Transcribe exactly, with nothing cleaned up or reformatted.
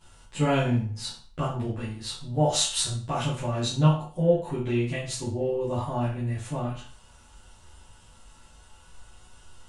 Drones, bumblebees, wasps and butterflies knock awkwardly against the wall of the hive in their flight.